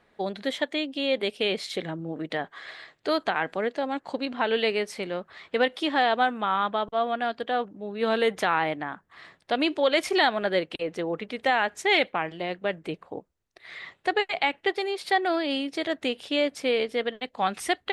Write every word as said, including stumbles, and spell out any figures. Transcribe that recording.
বন্ধুদের সাথে গিয়ে দেখে এসেছিলাম মুভিটা। তো তারপরে তো আমার খুবই ভালো লেগেছিল। এবার কি হয়, আমার মা বাবা মানে অতটা মুভি হলে যায় না। তো আমি বলেছিলাম ওনাদেরকে যে ওটিটিতে আছে, পারলে একবার দেখো। তবে একটা জিনিস জানো, এই যেটা দেখিয়েছে যে মানে কনসেপ্টটা